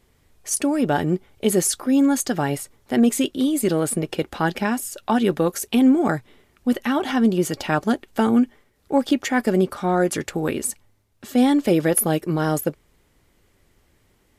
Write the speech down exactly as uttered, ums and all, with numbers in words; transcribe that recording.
Storybutton is a screenless device that makes it easy to listen to kid podcasts, audiobooks, and more without having to use a tablet, phone, or keep track of any cards or toys. Fan favorites like Miles the